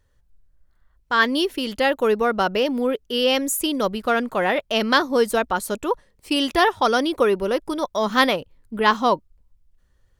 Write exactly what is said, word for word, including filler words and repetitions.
পানী ফিল্টাৰ কৰিবৰ বাবে মোৰ এ এম চি নৱীকৰণ কৰাৰ এমাহ হৈ যোৱাৰ পাছতো ফিল্টাৰ সলনি কৰিবলৈ কোনো অহা নাই। গ্ৰাহক